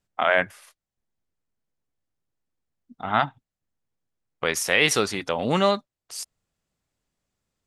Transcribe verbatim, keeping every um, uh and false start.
A ver, ajá. Pues seis, Osito. Uno,